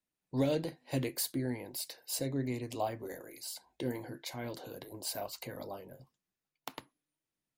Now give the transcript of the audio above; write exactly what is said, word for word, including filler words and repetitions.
Rudd had experienced segregated libraries during her childhood in South Carolina.